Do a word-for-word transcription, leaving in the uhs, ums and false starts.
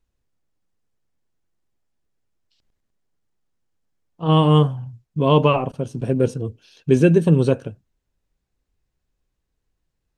اه اه اه بعرف ارسم، بحب ارسم أوي. بالذات دي في المذاكره.